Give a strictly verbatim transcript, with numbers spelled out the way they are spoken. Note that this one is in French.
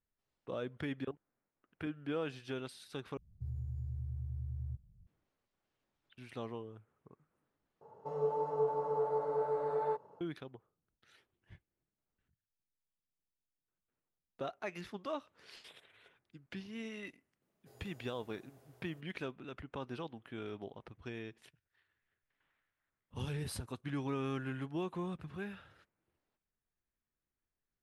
Bah, il me paye bien. Il me paye bien, j'ai déjà cinq fois. C'est juste l'argent. euh. Oui, oui, clairement. Bah, à Gryffondor, il me payait. Il me payait bien en vrai. Il me payait mieux que la, la plupart des gens, donc euh, bon, à peu près. Ouais, cinquante mille euros le, le- le mois, quoi, à peu près.